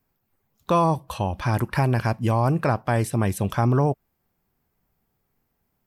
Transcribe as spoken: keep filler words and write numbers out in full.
ก็ขอพาทุกท่านนะครับย้อนกลับไปสมัยสงครามโลก